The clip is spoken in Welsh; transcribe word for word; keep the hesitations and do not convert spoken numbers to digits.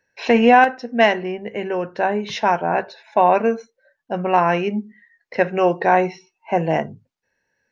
Lleuad melyn aelodau siarad ffordd ymlaen cefnogaeth Helen.